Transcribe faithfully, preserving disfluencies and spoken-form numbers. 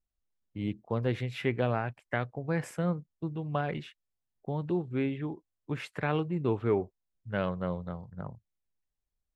E quando a gente chega lá, que tá conversando, tudo mais, quando eu vejo o estralo de novo, eu, não, não, não, não.